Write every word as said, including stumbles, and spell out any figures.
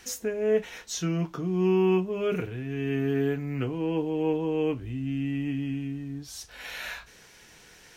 este succurre nobis.